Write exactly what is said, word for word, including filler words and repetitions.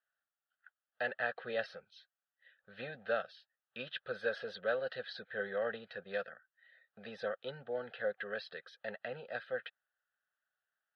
and acquiescence. Viewed thus, each possesses relative superiority to the other. These are inborn characteristics, and any effort